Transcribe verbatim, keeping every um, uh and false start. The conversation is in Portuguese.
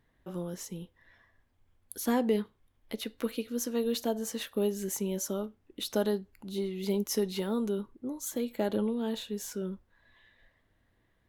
assim. Sabe? É tipo, por que que você vai gostar dessas coisas, assim? É só história de gente se odiando? Não sei, cara, eu não acho isso...